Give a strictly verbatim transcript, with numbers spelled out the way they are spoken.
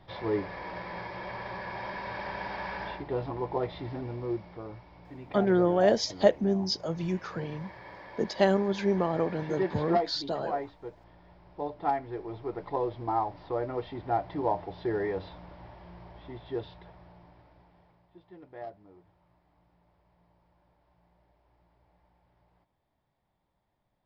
Sleep. She doesn't look like she's in the mood for any kind Under the last hetmans right of Ukraine, the town was remodeled in she the Baroque style. Twice, but both times it was with a closed mouth, so I know she's not too awful serious. She's just, just in a bad mood.